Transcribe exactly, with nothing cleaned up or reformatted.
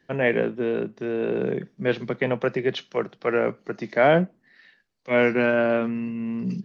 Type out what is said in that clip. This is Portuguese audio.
maneira de, de, mesmo para quem não pratica desporto, para praticar, para um,